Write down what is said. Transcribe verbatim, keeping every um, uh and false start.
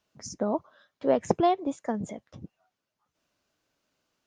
Stowe to explain this concept.